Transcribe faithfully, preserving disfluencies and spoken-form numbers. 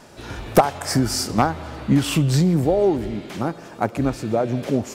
táxis, né? Isso desenvolve, né, aqui na cidade um consumo